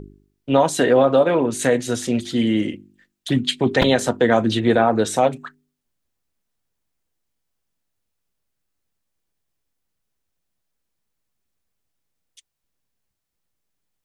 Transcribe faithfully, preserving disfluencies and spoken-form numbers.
Nossa, eu adoro séries assim que, que tipo, tem essa pegada de virada, sabe?